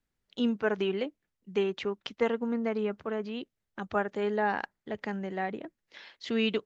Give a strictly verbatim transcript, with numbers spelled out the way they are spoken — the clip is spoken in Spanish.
imperdible. De hecho, ¿qué te recomendaría por allí? Aparte de la, la Candelaria, subir